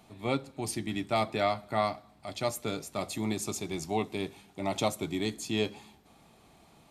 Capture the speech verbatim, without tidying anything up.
văd posibilitatea ca această stațiune să se dezvolte în această direcție,